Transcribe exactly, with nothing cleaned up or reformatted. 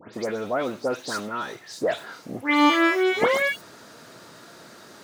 together the violin does sound nice. Yeah.